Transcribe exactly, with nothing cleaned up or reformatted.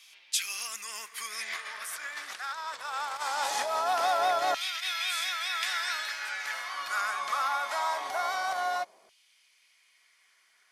저 높은 곳을 향하여 날마다